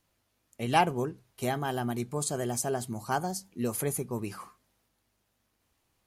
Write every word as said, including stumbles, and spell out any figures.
El árbol, que ama a la mariposa de las alas mojadas, le ofrece cobijo.